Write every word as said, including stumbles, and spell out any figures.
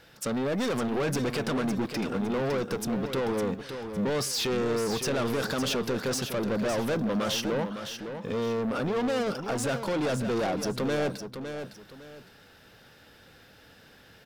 אז אני אגיד, אבל אני רואה את זה בקטע מנהיגותי, אני לא רואה את עצמי בתור בוס שרוצה להרוויח כמה שיותר כסף על גבי העובד, ממש לא. אני אומר, אז זה הכל יד ביד, זאת אומרת,